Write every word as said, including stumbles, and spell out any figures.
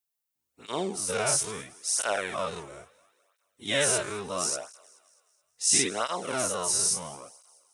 Ну, здравствуй, старый подруга. Я закрыл глаза. Сигнал раздался снова.